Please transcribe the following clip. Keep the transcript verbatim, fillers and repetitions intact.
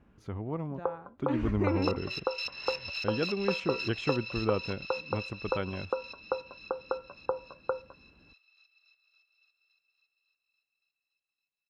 це говоримо, да. Тоді будемо говорити. Я думаю, що якщо відповідати на це питання...